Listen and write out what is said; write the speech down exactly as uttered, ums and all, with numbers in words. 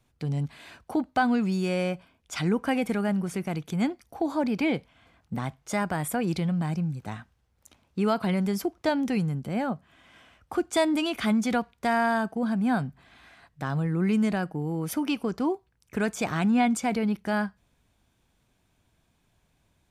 또는 콧방울 위에 잘록하게 들어간 곳을 가리키는 코허리를 낮잡아서 이르는 말입니다. 이와 관련된 속담도 있는데요. 콧잔등이 간지럽다고 하면 남을 놀리느라고 속이고도 그렇지 아니한 채 하려니까